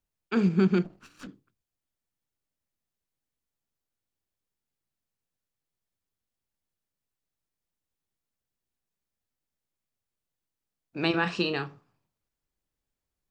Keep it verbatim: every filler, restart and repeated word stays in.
Me imagino.